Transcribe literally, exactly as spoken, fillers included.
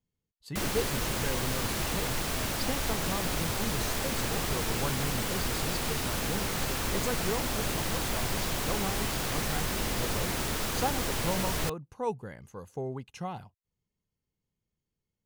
So you didn't necessarily notice the change. Stamps dot com has been indispensable for over one million businesses, if not more. It's like your own personal post office. No lines, no traffic, no wait. Sign up with promo code PROGRAM for a four-week trial.